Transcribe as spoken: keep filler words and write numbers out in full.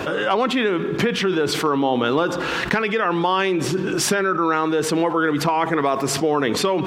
I want you to picture this for a moment. Let's kind of get our minds centered around this and what we're going to be talking about this morning. So